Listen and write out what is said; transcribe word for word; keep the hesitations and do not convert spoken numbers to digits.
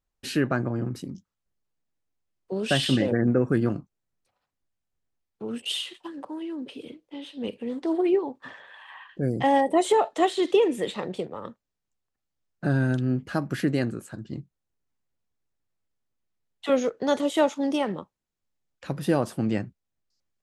是办公用品，不是，但是每个人都会用。不是办公用品，但是每个人都会用。对，呃，它需要，它是电子产品吗？嗯，它不是电子产品。就是那它需要充电吗？它不需要充电。